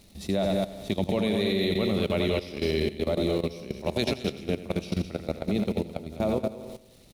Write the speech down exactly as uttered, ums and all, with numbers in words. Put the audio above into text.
Si, da, se compone de, bueno, de varios, eh, de varios procesos. El primer proceso es el pretratamiento contaminado,